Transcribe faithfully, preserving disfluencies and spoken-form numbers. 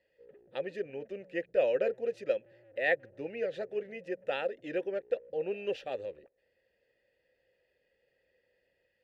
আমি যে নতুন কেকটা অর্ডার করেছিলাম একদমই আশা করিনি যে তার এরকম একটা অনন্য স্বাদ হবে।